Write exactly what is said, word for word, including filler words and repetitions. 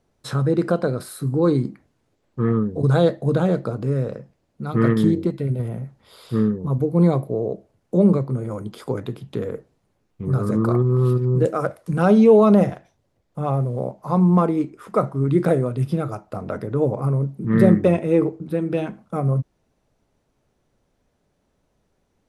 喋り方がすごいうん、穏や、穏やかで、なんうか聞いてん、てね、うん、まあ、僕にはこう音楽のように聞こえてきて、うなぜか。ん、で、あ、内容はね、あの、あんまり深く理解はできなかったんだけど、あの、全編うん、英語、全編、あの、